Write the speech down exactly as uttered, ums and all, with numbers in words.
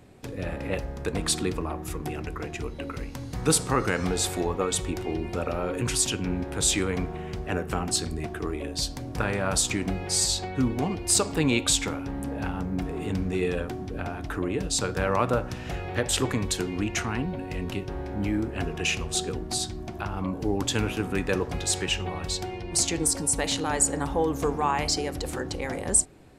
uh, at the next level up from the undergraduate degree. This program is for those people that are interested in pursuing and advancing their careers. They are students who want something extra um, in their uh, career, so they're either perhaps looking to retrain and get new and additional skills, um, or alternatively they're looking to specialise. Students can specialise in a whole variety of different areas.